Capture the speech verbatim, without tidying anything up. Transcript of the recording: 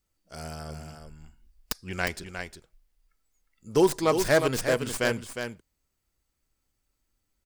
um, United. United. Those clubs Those have clubs an established fan. fan